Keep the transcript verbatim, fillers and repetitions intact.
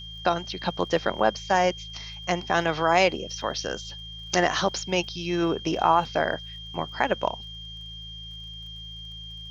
gone through a couple different websites and found a variety of sources. And it helps make you, the author, more credible.